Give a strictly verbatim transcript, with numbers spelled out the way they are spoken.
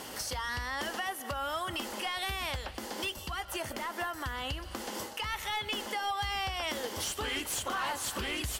עכשיו אז בואו נתקרר, נקפוץ יחדיו למים, ככה נתעורר. שפריץ, שפרץ, שפריץ,